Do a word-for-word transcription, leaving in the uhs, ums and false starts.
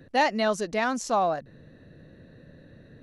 That nails it down solid.